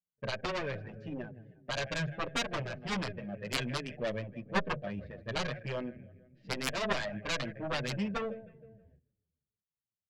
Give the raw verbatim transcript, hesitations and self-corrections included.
tratado desde China para transportar donaciones de material médico a veinticuatro países de la región, se negaba a entrar en Cuba debido